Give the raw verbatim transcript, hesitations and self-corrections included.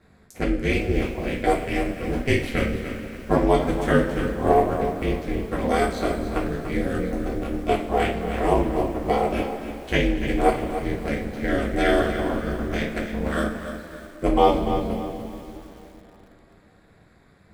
conveniently got the information from what the churches were already teaching for the last seven hundred years, and then writing their own book about it, changing up a few things here and there in order to make it where the Muslims